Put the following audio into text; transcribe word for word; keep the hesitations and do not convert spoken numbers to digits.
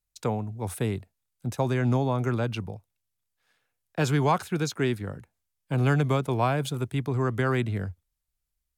stone will fade until they are no longer legible. As we walk through this graveyard and learn about the lives of the people who are buried here,